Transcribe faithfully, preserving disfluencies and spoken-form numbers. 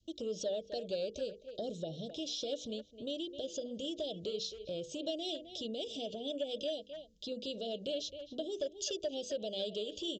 एक रिजॉर्ट पर गए थे और वहाँ के शेफ ने मेरी पसंदीदा डिश ऐसी बनाई कि मैं हैरान रह गया, क्योंकि वह डिश बहुत अच्छी तरह से बनाई गई थी।